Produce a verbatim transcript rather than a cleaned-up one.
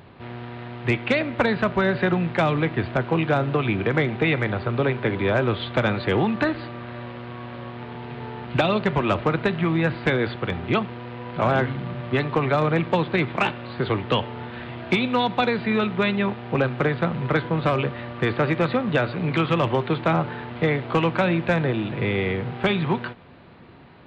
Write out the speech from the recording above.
¿De qué empresa puede ser un cable que está colgando libremente y amenazando la integridad de los transeúntes? Dado que por la fuerte lluvia se desprendió, estaba bien colgado en el poste y ¡fra! Se soltó. Y no ha aparecido el dueño o la empresa responsable de esta situación. Ya incluso la foto está eh, colocadita en el eh, Facebook.